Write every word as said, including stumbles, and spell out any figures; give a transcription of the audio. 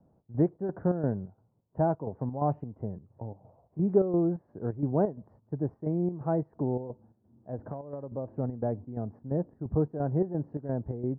Victor Kern, tackle from Washington. Oh. He goes, or he went to the same high school as Colorado Buffs running back Deion Smith, who posted on his Instagram page